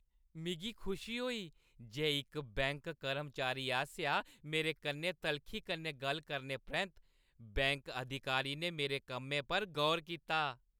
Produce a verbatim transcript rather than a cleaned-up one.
मिगी खुशी होई जे इक बैंक कर्मचारी आसेआ मेरे कन्नै तलखी कन्नै गल्ल करने परैंत्त बैंक अधिकारी ने मेरे कम्मै पर गौर कीता।